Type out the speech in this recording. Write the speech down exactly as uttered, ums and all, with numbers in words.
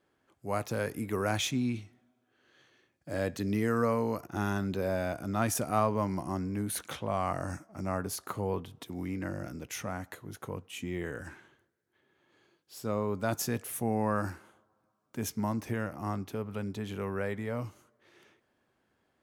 Wata Igarashi, uh, De Niro, and uh, a nice album on Noose Clar, an artist called De Wiener, and the track was called Jeer. So that's it for this month here on Dublin Digital Radio.